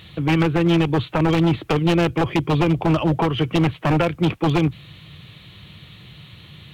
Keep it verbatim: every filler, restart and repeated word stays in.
vymezení nebo stanovení zpevněné plochy pozemku na úkor, řekněme, standardních pozemků